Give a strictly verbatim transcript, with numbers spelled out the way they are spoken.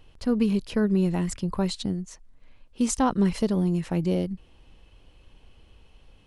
Toby had cured me of asking questions. He stopped my fiddling if I did.